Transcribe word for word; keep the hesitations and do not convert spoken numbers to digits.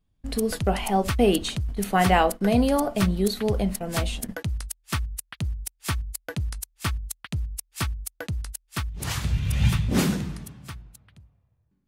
Tools Pro Help page to find out manual and useful information.